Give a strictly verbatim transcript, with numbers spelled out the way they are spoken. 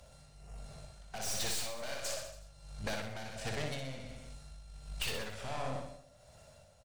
از جسارت در مرتبه که عرفان